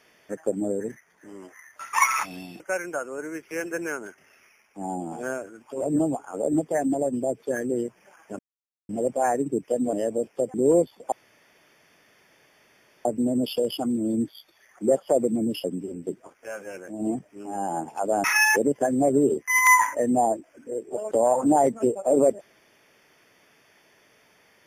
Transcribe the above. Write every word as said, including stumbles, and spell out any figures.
അത് ഒരു വിഷയം തന്നെയാണ്. അതൊന്നൊക്കെ നമ്മളെന്താ വെച്ചാല് നമ്മളിപ്പോ ആരും കുറ്റം പറയാത്ത loose administration means less administration ഉണ്ട്. അതാണ് ഒരു സംഗതി എന്നാ സ്ട്രോങ് ആയിട്ട്